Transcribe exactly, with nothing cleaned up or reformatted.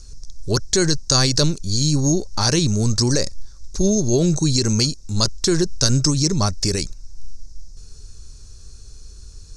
ஒற்றெழுத்தாய்தம் ஈவு அரை மூன்றுள பூ ஓங்குயிர்மெய் மற்றெழுத்தன்றுயிர் மாத்திரை.